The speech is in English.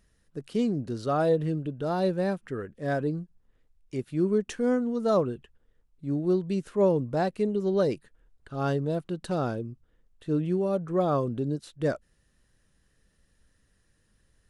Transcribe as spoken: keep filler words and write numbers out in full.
The king desired him to dive after it, adding, "If you return without it, you will be thrown back into the lake time after time till you are drowned in its depth."